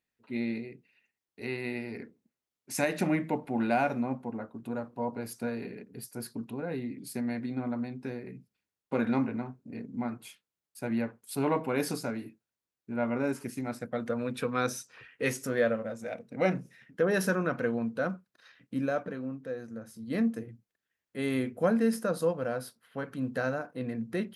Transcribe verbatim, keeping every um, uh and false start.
que eh, se ha hecho muy popular, ¿no? Por la cultura pop esta, eh, esta escultura y se me vino a la mente por el nombre, ¿no? Eh, Munch. Sabía, solo por eso sabía. La verdad es que sí me hace falta mucho más estudiar obras de arte. Bueno, te voy a hacer una pregunta y la pregunta es la siguiente. Eh, ¿cuál de estas obras fue pintada en el techo